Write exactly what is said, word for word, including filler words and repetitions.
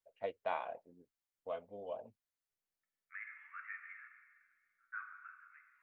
太大了，就是玩不完。